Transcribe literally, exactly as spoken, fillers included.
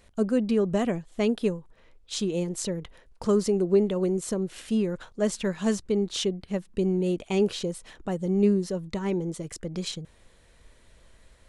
"A good deal better, thank you," she answered, closing the window in some fear lest her husband should have been made anxious by the news of Diamond's expedition.